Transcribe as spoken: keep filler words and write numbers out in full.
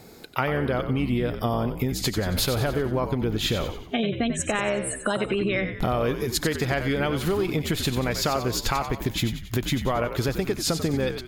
Ironed Out Media on Instagram. So Heather, welcome to the show. Hey, thanks guys. Glad to be here. Oh, it's great to have you. And I was really interested when I saw this topic that you that you brought up, because I think it's something that